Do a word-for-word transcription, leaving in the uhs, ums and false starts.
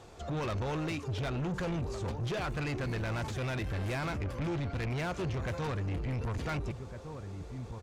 Scuola volley Gianluca Nuzzo, già atleta della nazionale italiana e pluripremiato giocatore dei più importanti giocatori dei più importanti